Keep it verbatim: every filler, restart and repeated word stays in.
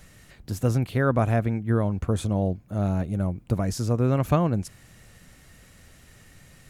just doesn't care about having your own personal, uh, you know, devices other than a phone. And